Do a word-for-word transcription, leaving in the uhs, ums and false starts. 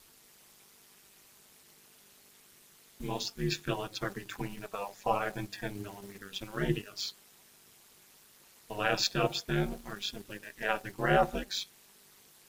Most of these fillets are between about five and ten millimeters in radius. The last steps then are simply to add the graphics